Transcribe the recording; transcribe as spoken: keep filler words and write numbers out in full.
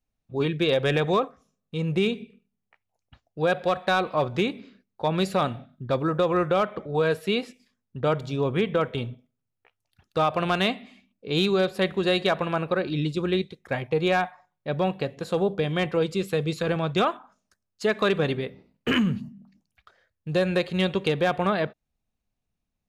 will be available in the web portal of the Commission w w w dot o s i s dot gov dot in। तो आपण माने एही website को जाई कि आपण मानकर एलिजिबिलिटी क्राइटेरिया एवं केते सब पेमेंट रही से विषय में चेक करि परिबे। देन देखिनियो तो केबे आपण